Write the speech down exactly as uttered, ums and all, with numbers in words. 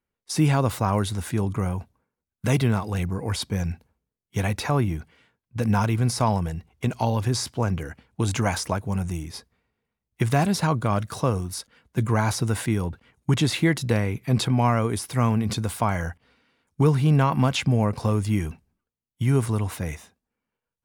See how the flowers of the field grow. They do not labor or spin. Yet I tell you that not even Solomon, in all of his splendor, was dressed like one of these. If that is how God clothes the grass of the field, which is here today and tomorrow is thrown into the fire, will he not much more clothe you, you of little faith?